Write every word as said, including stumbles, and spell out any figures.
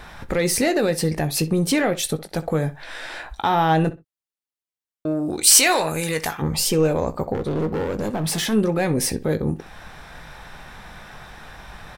происследовать или там сегментировать что-то такое. А у сео или там C-левела какого-то другого, да, там совершенно другая мысль, поэтому...